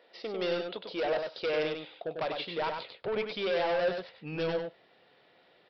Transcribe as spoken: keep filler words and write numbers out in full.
conhecimento que elas querem compartilhar, porque elas não